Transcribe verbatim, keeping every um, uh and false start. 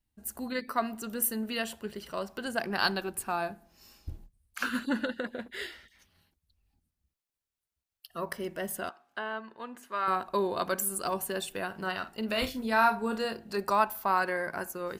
Jetzt Google kommt so ein bisschen widersprüchlich raus. Bitte sag eine andere Zahl. Okay, besser. Ähm, und zwar, oh, aber das ist auch sehr schwer. Naja, in welchem Jahr wurde The Godfather, also